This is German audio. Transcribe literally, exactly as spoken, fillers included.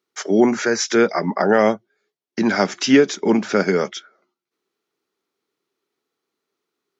Fronfeste am Anger inhaftiert und verhört.